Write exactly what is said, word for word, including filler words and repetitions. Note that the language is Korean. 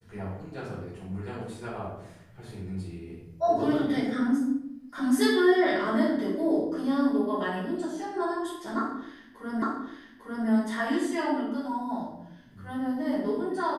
그냥 혼자서 이렇게 좀 물장구 치다가 할 수 있는지. 어, 그래도 돼. 강, 강습을 안 해도 되고, 그냥 너가 만약에 혼자 수영만 하고 싶잖아? 그러면, 그러면 자유수영을 끊어. 음. 그러면은 너 혼자